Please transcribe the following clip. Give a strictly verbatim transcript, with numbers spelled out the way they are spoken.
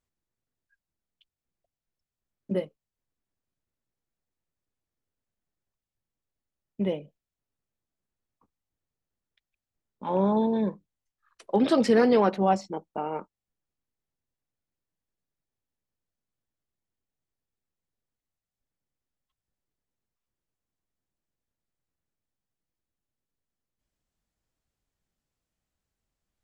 네. 네. 아, 엄청 재난 영화 좋아하시나 보다.